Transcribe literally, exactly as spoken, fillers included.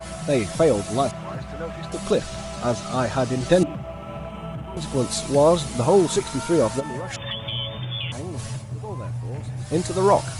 They failed likewise to notice the cliff, as I had intended. The consequence was the whole sixty-three of them rushed with all their force into the rock.